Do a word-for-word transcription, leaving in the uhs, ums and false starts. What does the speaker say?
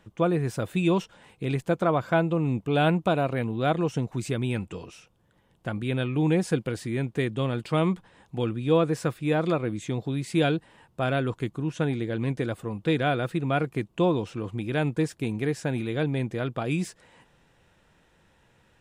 actuales desafíos, él está trabajando en un plan para reanudar los enjuiciamientos. También el lunes, el presidente Donald Trump volvió a desafiar la revisión judicial para los que cruzan ilegalmente la frontera, al afirmar que todos los migrantes que ingresan ilegalmente al país